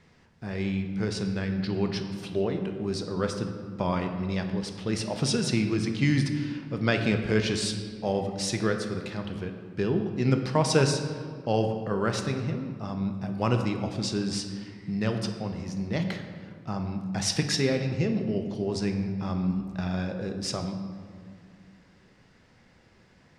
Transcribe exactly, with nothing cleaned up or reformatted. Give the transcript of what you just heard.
A person named George Floyd was arrested by Minneapolis police officers. He was accused of making a purchase of cigarettes with a counterfeit bill. In the process of arresting him, um, one of the officers knelt on his neck, um, asphyxiating him or causing um, uh, some